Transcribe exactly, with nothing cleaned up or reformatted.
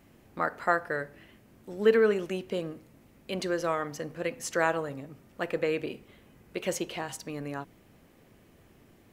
Mark Parker, literally leaping into his arms and putting, straddling him like a baby because he cast me in the office.